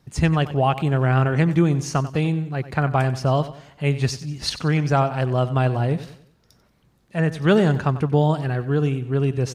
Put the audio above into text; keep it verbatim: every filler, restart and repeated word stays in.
It's him like walking around or him doing something like kind of by himself, and he just he screams out, "I love my life." And it's really uncomfortable, and I really, really dis-